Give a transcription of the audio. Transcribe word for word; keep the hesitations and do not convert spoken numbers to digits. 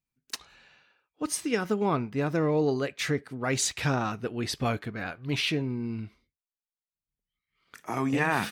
What's the other one? The other all-electric race car that we spoke about? Mission... Oh, yeah.